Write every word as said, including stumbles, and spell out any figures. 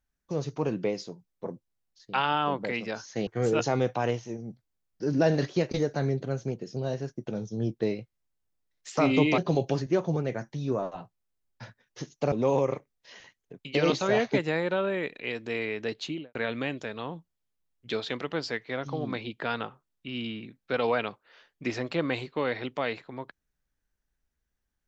Conocí por el beso, por, sí, Ah, el ok, beso. ya. Sí, O o sea, sea, me parece, la energía que ella también transmite, es una de esas que transmite tanto pa- sí. como positiva como negativa, dolor, Y yo no sabía pesa. que ella era de, eh, de, de Chile, realmente, ¿no? Yo siempre pensé que era como Y mexicana. Y, pero bueno, dicen que México es el país como